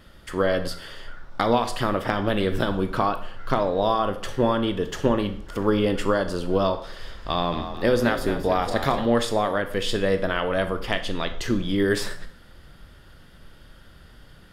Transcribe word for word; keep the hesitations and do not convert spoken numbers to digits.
reds. I lost count of how many of them we caught. Caught a lot of twenty to twenty-three inch reds as well. Um, it was an absolute blast. I caught more slot redfish today than I would ever catch in like two years.